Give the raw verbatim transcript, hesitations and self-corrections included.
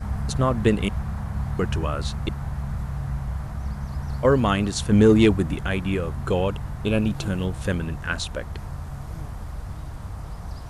has not been inward to us. Our mind is familiar with the idea of God in an eternal feminine aspect.